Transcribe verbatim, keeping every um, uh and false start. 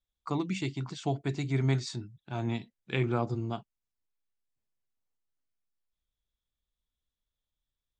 kalı bir şekilde sohbete girmelisin. Yani evladınla.